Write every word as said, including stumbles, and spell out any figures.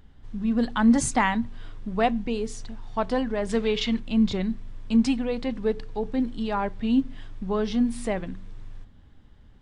we will understand web-based hotel reservation engine integrated with OpenERP version seven.